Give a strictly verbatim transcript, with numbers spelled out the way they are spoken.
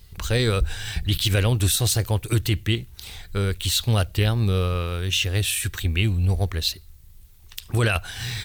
près euh, l'équivalent de cent cinquante E T P euh, qui seront à terme, euh, je dirais, supprimés ou non remplacés. Voilà,